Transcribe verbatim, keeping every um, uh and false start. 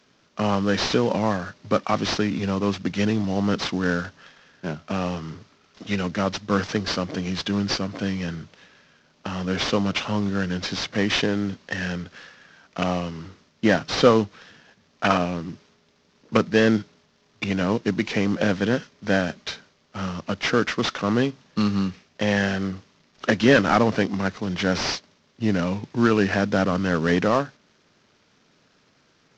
Um, they still are, but obviously, you know, those beginning moments where, yeah. um, you know, God's birthing something, he's doing something, and uh, there's so much hunger and anticipation, and um, yeah, so, um, but then, you know, it became evident that uh, a church was coming, mm-hmm. and again, I don't think Michael and Jess, you know, really had that on their radar.